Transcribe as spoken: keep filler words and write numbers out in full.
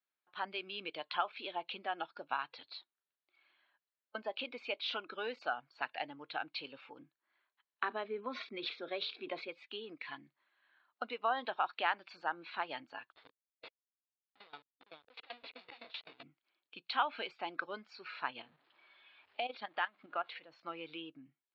Pandemie mit der Taufe ihrer Kinder noch gewartet. Unser Kind ist jetzt schon größer, sagt eine Mutter am Telefon. Aber wir wussten nicht so recht, wie das jetzt gehen kann. Und wir wollen doch auch gerne zusammen feiern, sagt. Die Taufe ist ein Grund zu feiern. Eltern danken Gott für das neue Leben.